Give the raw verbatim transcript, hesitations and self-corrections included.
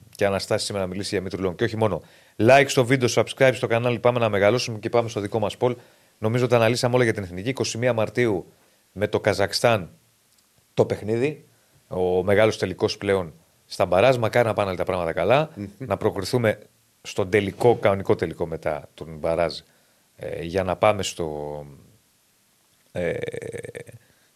Και Αναστάση σήμερα να μιλήσει για Μητρουλόν. Και όχι μόνο. Like στο βίντεο, subscribe στο κανάλι. Πάμε να μεγαλώσουμε και πάμε στο δικό μας poll. Νομίζω ότι αναλύσαμε όλα για την εθνική. είκοσι μία Μαρτίου με το Καζακστάν το παιχνίδι. Ο μεγάλος τελικός πλέον στα μπαράζ. Μακάρι να πάνε τα πράγματα καλά. Να προκριθούμε στον τελικό, κανονικό τελικό μετά τον μπαράζ. Ε, για να πάμε στο. Ε,